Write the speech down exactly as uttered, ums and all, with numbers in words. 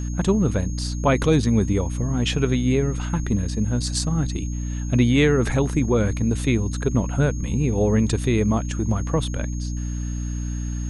At all events, by closing with the offer, I should have a year of happiness in her society, and a year of healthy work in the fields could not hurt me or interfere much with my prospects.